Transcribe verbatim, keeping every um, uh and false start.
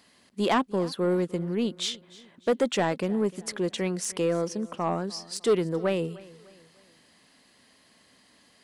The apples were within reach, but the dragon, with its glittering scales and claws, stood in the way.